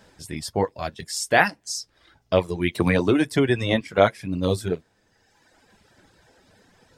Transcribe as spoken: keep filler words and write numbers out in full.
is the Sportlogiq stats of the week, and we alluded to it in the introduction, and those who have